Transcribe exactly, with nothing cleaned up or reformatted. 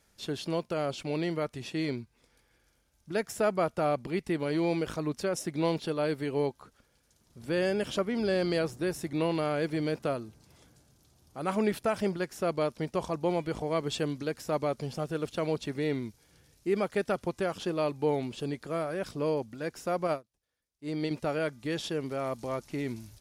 של שנות ה-שמונים וה-תשעים. בלק סבת הבריטים היו מחלוצי הסגנון של האבי רוק, ונחשבים למייסדי סגנון האבי מטל. אנחנו נפתח עם בלק סבת מתוך אלבום הבכורה בשם בלק סבת משנת אלף תשע מאות שבעים, עם הקטע הפותח של האלבום שנקרא, איך לא, בלק סבת, עם ממטרי הגשם והברקים.